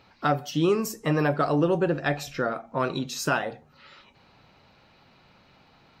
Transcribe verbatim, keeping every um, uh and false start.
of jeans, and then I've got a little bit of extra on each side.